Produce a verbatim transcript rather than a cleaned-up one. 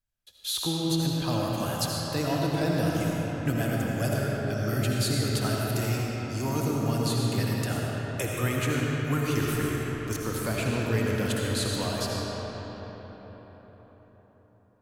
Schools and power plants, they all depend on you. No matter the weather, emergency, or time of day, you're the ones who get it done. At Grainger, we're here for you with professional-grade industrial supplies.